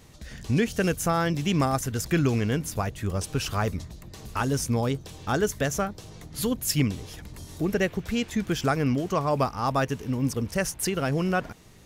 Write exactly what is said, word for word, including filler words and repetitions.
Nüchterne Zahlen, die die Maße des gelungenen Zweitürers beschreiben. Alles neu, alles besser? So ziemlich. Unter der Coupé-typisch langen Motorhaube arbeitet in unserem Test C dreihundert